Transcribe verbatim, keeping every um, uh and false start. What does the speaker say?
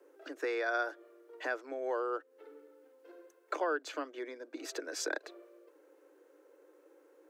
if they uh, have more cards from Beauty and the Beast in this set.